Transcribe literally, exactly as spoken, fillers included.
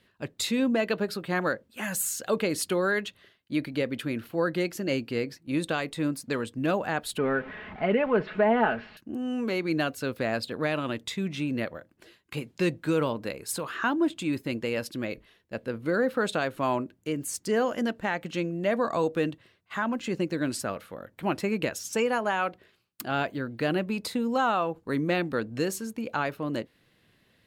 A two megapixel camera. Yes. Okay, storage. You could get between four gigs and eight gigs, used iTunes, there was no app store, and it was fast. Maybe not so fast. It ran on a two G network. Okay, the good old days. So how much do you think they estimate that the very first iPhone, in still in the packaging, never opened, how much do you think they're going to sell it for? Come on, take a guess. Say it out loud. Uh, you're going to be too low. Remember, this is the iPhone that